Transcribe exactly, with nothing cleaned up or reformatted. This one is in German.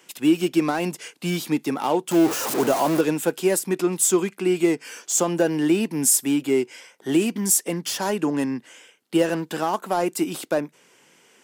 Wege gemeint, die ich mit dem Auto oder anderen Verkehrsmitteln zurücklege, sondern Lebenswege, Lebensentscheidungen, deren Tragweite ich beim